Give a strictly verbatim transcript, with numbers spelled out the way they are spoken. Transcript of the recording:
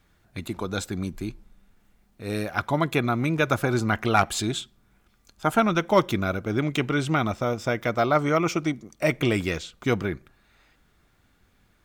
εκεί κοντά στη μύτη, ε, ακόμα και να μην καταφέρεις να κλάψεις, θα φαίνονται κόκκινα, ρε παιδί μου, και πρισμένα. Θα, θα καταλάβει ο άλλος ότι έκλαιγες πιο πριν.